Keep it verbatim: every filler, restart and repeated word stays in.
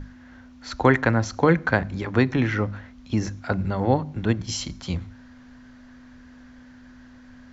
сколько насколько я выгляжу из одного до десяти